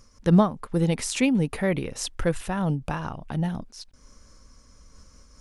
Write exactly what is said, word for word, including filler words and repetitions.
The monk, with an extremely courteous, profound bow, announced,